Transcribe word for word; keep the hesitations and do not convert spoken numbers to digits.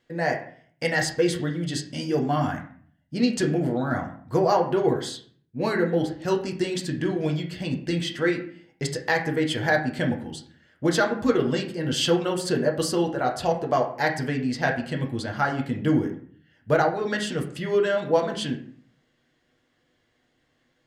in that, in that space where you just in your mind. You need to move around. Go outdoors. One of the most healthy things to do when you can't think straight is to activate your happy chemicals, which I'm going to put a link in the show notes to an episode that I talked about activating these happy chemicals and how you can do it. But I will mention a few of them. Well, I mentioned